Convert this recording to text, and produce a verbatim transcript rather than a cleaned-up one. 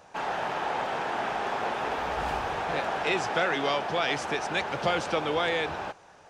It is very well placed. It's nicked the post on the way in.